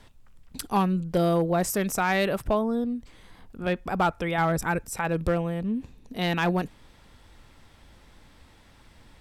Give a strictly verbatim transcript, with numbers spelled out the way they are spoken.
on the western side of Poland, like about three hours outside of Berlin. And I went